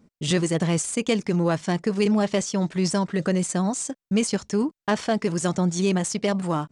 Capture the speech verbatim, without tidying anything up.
Je vous adresse ces quelques mots afin que vous et moi fassions plus ample connaissance, mais surtout, afin que vous entendiez ma superbe voix.